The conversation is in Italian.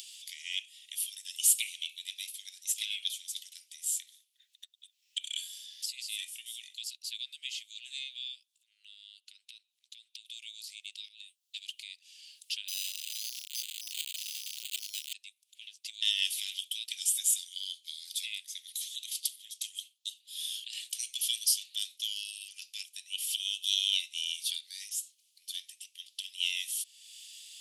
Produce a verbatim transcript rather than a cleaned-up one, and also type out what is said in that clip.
che è fuori dagli schemi, quindi a me fuori dagli schemi mi piacciono sempre tantissimo. Sì, sì, è proprio qualcosa, secondo me ci voleva un canta, cantautore così in Italia, perché cioè di quel tipo di eh, fanno tutti la stessa roba, cioè sì. Siamo molto, molto, molto purtroppo fanno soltanto la parte dei fighi e di cioè, gente tipo il Tony F.